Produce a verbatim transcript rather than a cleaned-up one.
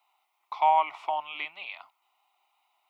Carl von Linné.